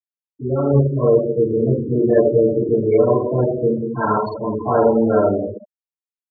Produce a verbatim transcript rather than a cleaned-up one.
Young Forest is initially located in the old Hastings House on Highland Road.